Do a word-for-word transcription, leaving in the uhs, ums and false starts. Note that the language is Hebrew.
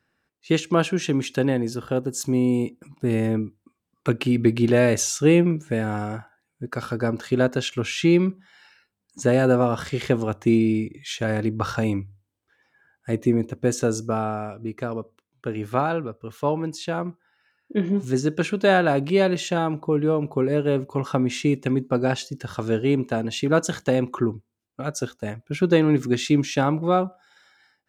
שיש משהו שמשתנה, אני זוכר את עצמי בגילי ה-עשרים, וככה גם תחילת ה-שלושים, זה היה הדבר הכי חברתי שהיה לי בחיים. הייתי מטפס אז בעיקר בפריבל, בפרפורמנס שם, וזה פשוט היה להגיע לשם כל יום, כל ערב, כל חמישי, תמיד פגשתי את החברים, את האנשים, לא צריך לתאם כלום, לא צריך לתאם, פשוט היינו נפגשים שם כבר,